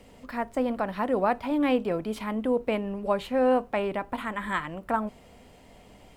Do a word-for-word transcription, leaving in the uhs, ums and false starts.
ค่ะใจเย็นก่อนนะคะหรือว่าถ้ายังไงเดี๋ยวดิฉันดูเป็นวอเชอร์ไปรับประทานอาหารกลาง